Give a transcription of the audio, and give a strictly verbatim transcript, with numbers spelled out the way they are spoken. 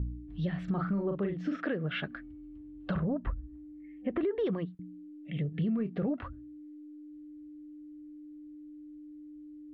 Я смахнула пыльцу с крылышек. Труп? Это любимый. Любимый труп?